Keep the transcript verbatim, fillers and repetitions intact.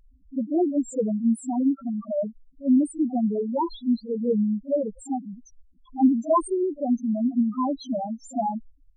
The boy was sitting in silent concord when Mister Bumble rushed into the room in great excitement, and addressing the gentleman in the high chair, said,